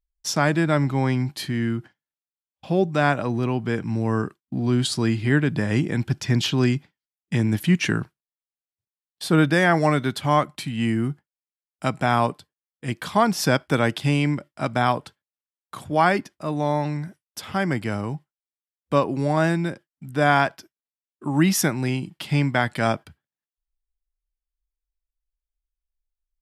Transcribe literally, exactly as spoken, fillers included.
decided I'm going to hold that a little bit more loosely here today and potentially in the future. So today I wanted to talk to you about a concept that I came about quite a long time ago, but one that recently came back up.